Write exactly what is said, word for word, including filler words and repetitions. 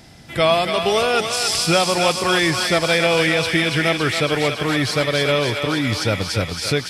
On the blitz, seven one three, seven eight zero. E S P N's your number, seven one three, seven eight zero, three seven seven six.